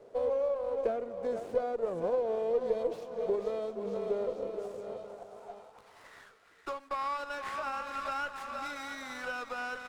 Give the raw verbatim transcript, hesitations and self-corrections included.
درد سرهایش بلند است. دنبال خلوت می رود